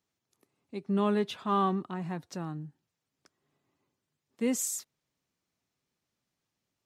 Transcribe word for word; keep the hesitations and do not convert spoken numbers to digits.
Acknowledge harm I have done. This